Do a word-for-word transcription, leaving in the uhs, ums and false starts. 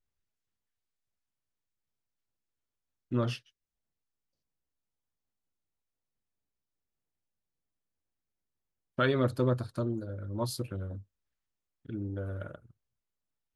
اتناشر. في أي مرتبة تحتل مصر ال-